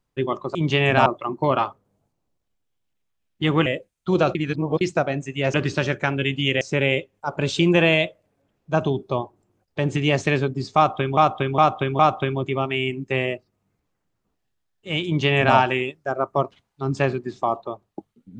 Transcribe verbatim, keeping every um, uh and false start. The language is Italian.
di qualcosa in generale, altro ancora. Io quello tu dal tuo punto di vista pensi di essere, ti sto cercando di dire, essere, a prescindere da tutto, pensi di essere soddisfatto, emotivato, emotivato, emotivato emotivamente e in generale no. dal rapporto non sei soddisfatto?